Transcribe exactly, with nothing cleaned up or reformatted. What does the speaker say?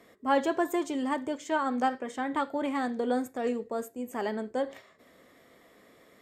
भाजपचे जिल्हाध्यक्ष आमदार प्रशांत ठाकूर हे आंदोलन स्थळी उपस्थित झाल्यानंतर